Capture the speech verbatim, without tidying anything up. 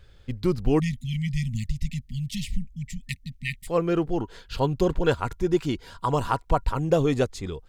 বিদ্যুৎ বোর্ডের কর্মীদের মাটি থেকে পঞ্চাশ ফুট উঁচু একটা প্ল্যাটফর্মের ওপর সন্তর্পণে হাঁটতে দেখে আমার হাত পা ঠাণ্ডা হয়ে যাচ্ছিল।